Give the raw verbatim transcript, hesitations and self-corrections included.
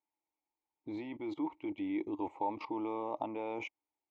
Sie besuchte die Reformschule an der